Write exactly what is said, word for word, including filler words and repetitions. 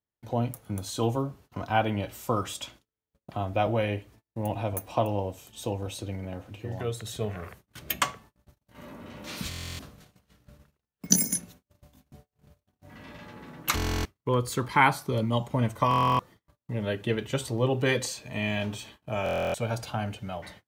point in the silver, I'm adding it first. Um, that way we won't have a puddle of silver sitting in there for too long. Here goes the silver. Well, it's surpassed the melt point of copper. I'm going to give it just a little bit, and uh, so it has time to melt.